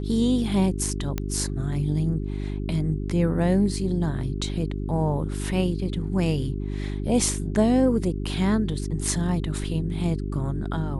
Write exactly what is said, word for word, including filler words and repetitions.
He had stopped smiling, and the rosy light had all faded away, as though the candles inside of him had gone out.